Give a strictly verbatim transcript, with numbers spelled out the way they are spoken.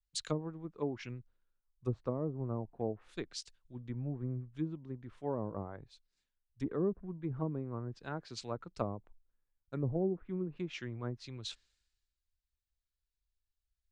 It's covered with ocean. The stars we now call fixed would be moving visibly before our eyes. The earth would be humming on its axis like a top, and the whole of human history might seem as